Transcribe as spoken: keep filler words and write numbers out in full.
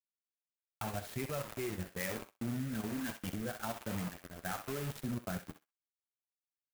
A la seva bella veu unen a una figura altament agradable i simpàtica.